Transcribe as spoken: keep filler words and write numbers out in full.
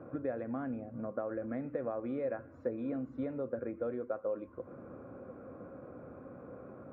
de Alemania, notablemente Baviera, seguían siendo territorio católico.